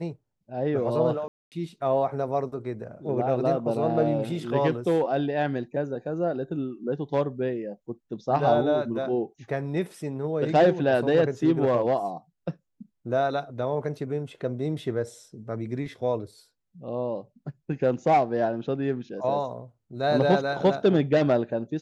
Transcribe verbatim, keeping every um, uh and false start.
ايوه الحصان اه. اللي هو بيمشيش، اه احنا برضو كده لا لا، واخدين ده حصان ما انا بيمشيش خالص. ركبته قال لي اعمل كذا كذا، لقيت ال... لقيته طار بيا، كنت بصراحه لا هموت لا، من ده الخوف. كان نفسي ان هو كنت يجري خايف والحصان العيدية ما كانش تسيبه بيجري خالص. وقع. لا لا، ده هو ما كانش بيمشي، كان بيمشي بس ما بيجريش خالص. اه. كان صعب يعني، مش راضي يمشي اساسا. اه لا انا لا خفت لا خفت من لا. الجمل، كان في